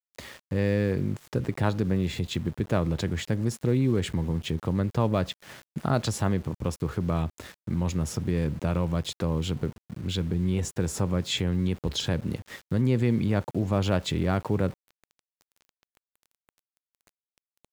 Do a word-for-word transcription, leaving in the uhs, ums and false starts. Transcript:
Wtedy każdy będzie się ciebie pytał, dlaczego się tak wystroiłeś, mogą cię komentować, a czasami po prostu chyba można sobie darować to, żeby, żeby nie stresować się niepotrzebnie. No nie wiem, jak uważacie, ja akurat